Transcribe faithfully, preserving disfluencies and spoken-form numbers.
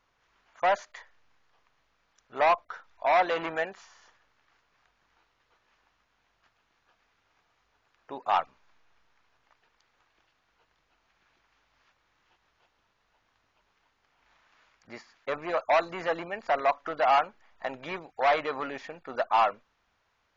first lock all elements to ARM. This every all these elements are locked to the ARM and give wide evolution to the ARM